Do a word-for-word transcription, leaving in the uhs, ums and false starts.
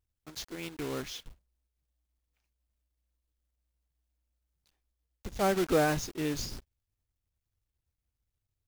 on screen doors. The fiberglass is